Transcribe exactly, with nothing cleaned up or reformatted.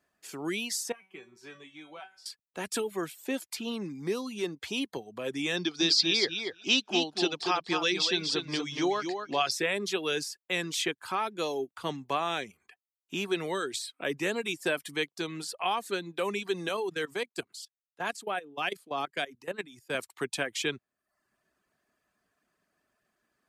Three seconds in the U S That's over fifteen million people by the end of this, this year, year, equal, equal to the to populations, populations of New, of York, New York, Los Angeles, and Chicago combined. Even worse, identity theft victims often don't even know they're victims. That's why LifeLock Identity Theft Protection